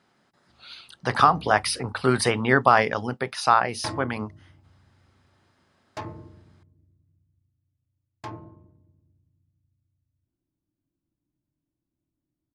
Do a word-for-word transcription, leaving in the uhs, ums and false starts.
The complex includes a nearby Olympic-size swimming